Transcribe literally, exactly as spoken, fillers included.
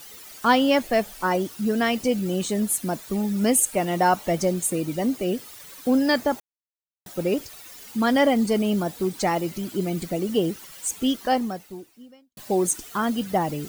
IFFI, United Nations ಮತ್ತು miss Canada pageant ಸೇರಿದಂತೆ ಉನ್ನತ ಕಾರ್ಪೊರೇಟ್, ಮನರಂಜನೆ ಮತ್ತು ಚಾರಿಟಿ ಇವೆಂಟ್‌ಗಳಿಗೆ ಸ್ಪೀಕರ್ ಮತ್ತು ಇವೆಂಟ್ ಹೋಸ್ಟ್ ಆಗಿದ್ದಾರೆ.